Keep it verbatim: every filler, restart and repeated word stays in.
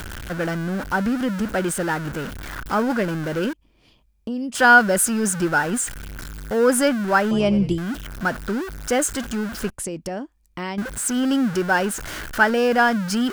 ಗಳನ್ನು ಅಭಿವೃದ್ಧಿಪಡಿಸಲಾಗಿದೆ. ಅವುಗಳೆಂದರೆ ಇಂಟ್ರಾವೆಸಿಯಸ್ ಡಿವೈಸ್, ಒ ಝೆಡ್ ವೈ ಎನ್ ಡಿ ಮತ್ತು chest tube fixator and ceiling device ಫಲೇರಾ G